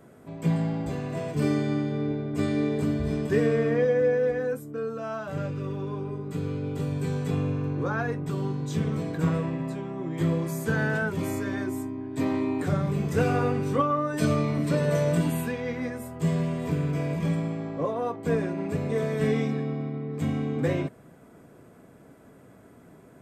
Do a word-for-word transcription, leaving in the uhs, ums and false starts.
Desperado, why don't you come to your senses? Come down from your fences, open the gate, make